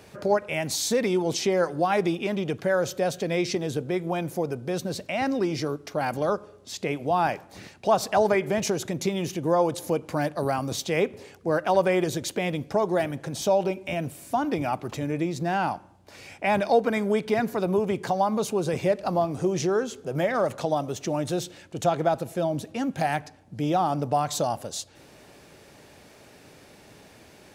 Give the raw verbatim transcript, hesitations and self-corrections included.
Airport and city will share why the Indy to Paris destination is a big win for the business and leisure traveler statewide. Plus, Elevate Ventures continues to grow its footprint around the state, where Elevate is expanding programming, consulting, and funding opportunities now. And opening weekend for the movie Columbus was a hit among Hoosiers. The mayor of Columbus joins us to talk about the film's impact beyond the box office.